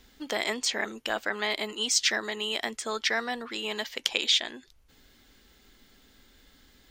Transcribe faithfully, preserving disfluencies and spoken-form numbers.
the interim government in East Germany until German reunification.